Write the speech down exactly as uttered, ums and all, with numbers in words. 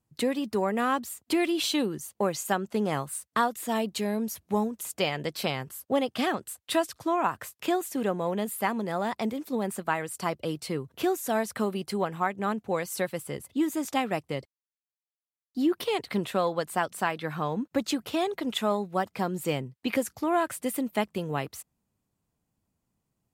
Dirty doorknobs, dirty shoes, or something else. Outside germs won't stand a chance. When it counts, trust Clorox. Kill Pseudomonas, Salmonella, and influenza virus type A two. Kill SARS-C o V two on hard, non-porous surfaces. Use as directed. You can't control what's outside your home, but you can control what comes in. Because Clorox disinfecting wipes